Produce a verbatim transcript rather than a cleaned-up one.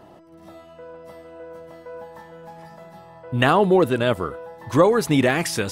Now more than ever, growers need access